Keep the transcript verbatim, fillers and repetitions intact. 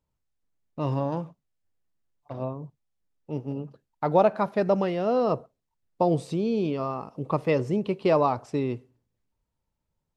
Aham, aham, uhum. Agora, café da manhã, pãozinho, ah, um cafezinho, o que que é lá que você...